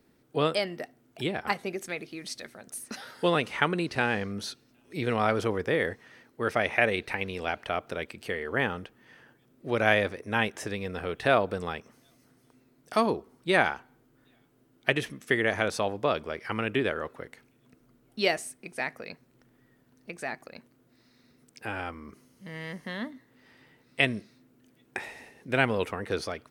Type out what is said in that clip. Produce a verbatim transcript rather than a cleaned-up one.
Well, and yeah, I think it's made a huge difference. Well, like how many times, even while I was over there, where if I had a tiny laptop that I could carry around, would I have at night sitting in the hotel been like, oh, yeah, I just figured out how to solve a bug. Like, I'm going to do that real quick. Yes, exactly. Exactly. Um, mm-hmm. And then I'm a little torn because, like,